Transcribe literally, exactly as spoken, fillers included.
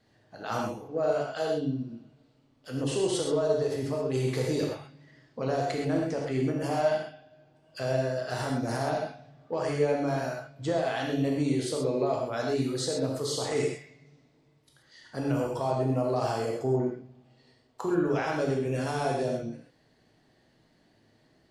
الأمر. والنصوص الواردة في فضله كثيرة، ولكن ننتقي منها أهمها، وهي ما جاء عن النبي صلى الله عليه وسلم في الصحيح أنه قال: إن الله يقول: كل عمل ابن آدم